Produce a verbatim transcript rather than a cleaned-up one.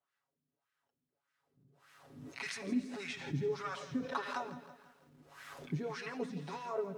Keď si myslíš, že už máš všetko tam, že už nemusíš dôverovať